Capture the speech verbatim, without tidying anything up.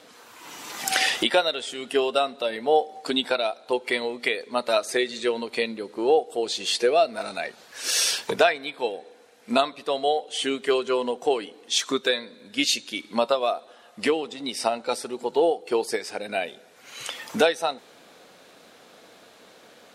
いかなる宗教団体も国から特権を受け、また政治上の権力を行使してはならない。だいに項、何人も宗教上の行為、祝典、儀式、または行事に参加することを強制されない。だいさん